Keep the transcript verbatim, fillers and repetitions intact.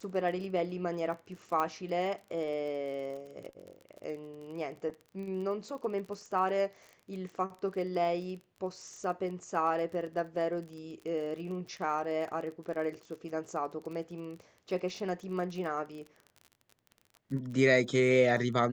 superare i livelli in maniera più facile e, e niente, non so come impostare il fatto che lei possa pensare per davvero di eh, rinunciare a recuperare il suo fidanzato, come ti, cioè che scena ti immaginavi? Direi che arrivando